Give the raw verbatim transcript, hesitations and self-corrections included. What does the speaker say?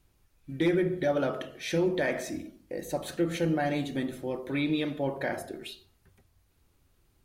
David developed ShowTaxi, a subscription management for premium podcasters.